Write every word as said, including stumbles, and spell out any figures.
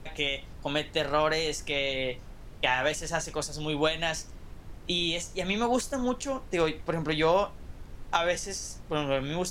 que comete errores, que, que a veces hace cosas muy buenas. Y, es, y a mí me gusta mucho, digo, por ejemplo, yo a veces, por ejemplo, a mí me gusta